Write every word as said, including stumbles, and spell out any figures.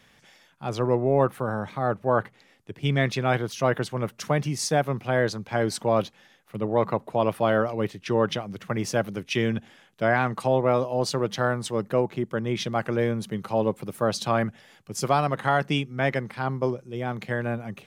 As a reward for her hard work, the Peamount United striker is one of twenty-seven players in Pow's squad for the World Cup qualifier away to Georgia on the twenty-seventh of June. Diane Colwell also returns, while goalkeeper Nisha McAloon's been called up for the first time. But Savannah McCarthy, Megan Campbell, Leanne Kiernan and